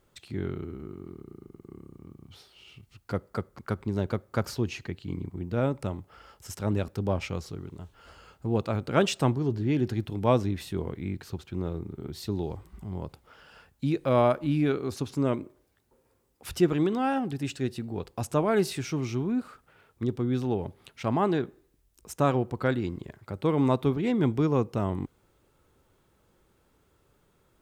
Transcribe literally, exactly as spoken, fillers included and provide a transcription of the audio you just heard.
как, как, как не знаю, как, как Сочи какие-нибудь, да, там, со стороны Артыбаша особенно. Вот. А раньше там было две или три турбазы и все, и, собственно, село. Вот. И, а, и, собственно, в те времена, две тысячи третий год, оставались еще в живых, мне повезло, шаманы старого поколения, которым на то время было там